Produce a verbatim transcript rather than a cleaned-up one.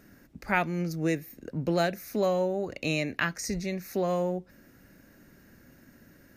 problems with blood flow and oxygen flow.